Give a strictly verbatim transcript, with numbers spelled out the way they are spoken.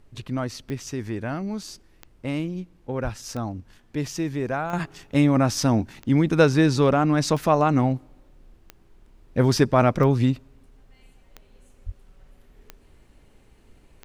de que nós perseveramos em oração. Perseverar em oração. E muitas das vezes orar não é só falar, não. É você parar para ouvir.